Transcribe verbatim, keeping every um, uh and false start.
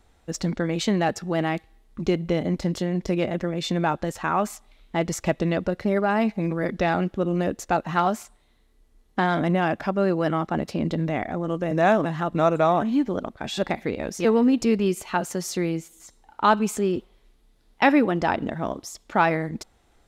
this information. That's when I did the intention to get information about this house. I just kept a notebook nearby and wrote down little notes about the house. Um, I know I probably went off on a tangent there a little bit. No, help, not at all. I have a little question okay. for you. So yeah, when we do these house histories, obviously everyone died in their homes prior